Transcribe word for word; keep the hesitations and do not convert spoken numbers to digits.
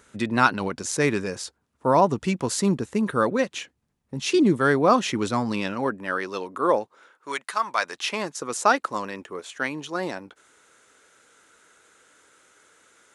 did not know what to say to this, for all the people seemed to think her a witch, and she knew very well she was only an ordinary little girl who had come by the chance of a cyclone into a strange land.